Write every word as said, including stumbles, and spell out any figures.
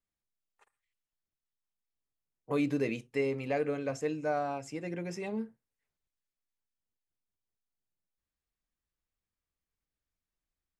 Oye, ¿tú te viste Milagro en la celda siete, creo que se llama?